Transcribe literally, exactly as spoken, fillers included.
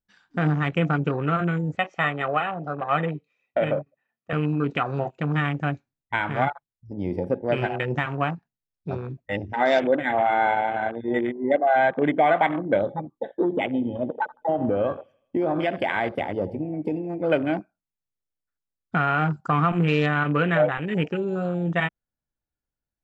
Ờ, hai cái phạm trù nó nó khác xa nhau quá, thôi bỏ đi. Ừ, em chọn một trong hai thôi. Tham À, quá, nhiều sở thích quá ừm, tham. đừng tham quá. Ok, Ừm. thôi bữa nào à, đi, đi, đi, à, tôi đi coi đá banh cũng được, không chắc tôi chạy gì nhẹ tôi không được, chứ không dám chạy chạy giờ chứng chứng cái lưng á. Ờ, còn không thì à, bữa nào rảnh thì cứ ra